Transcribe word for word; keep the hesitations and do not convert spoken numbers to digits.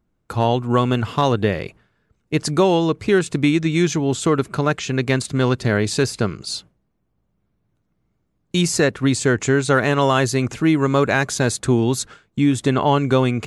called Roman Holiday. Its goal appears to be the usual sort of collection against military systems. E S E T researchers are analyzing three remote access tools used in ongoing